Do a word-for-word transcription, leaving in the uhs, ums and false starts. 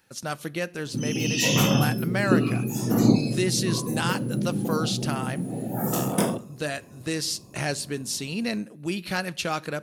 Let's not forget there's maybe an issue in Latin America. This is not the first time uh, that this has been seen, and we kind of chalk it up